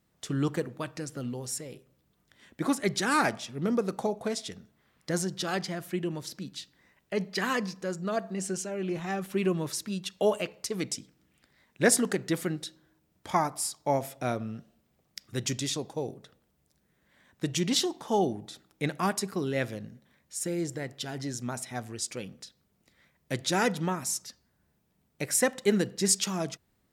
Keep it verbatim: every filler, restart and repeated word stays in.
to look at what does the law say. Because a judge, remember the core question, does a judge have freedom of speech? A judge does not necessarily have freedom of speech or activity. Let's look at different parts of um, the judicial code. The judicial code in Article eleven says that judges must have restraint. A judge must, except in the discharge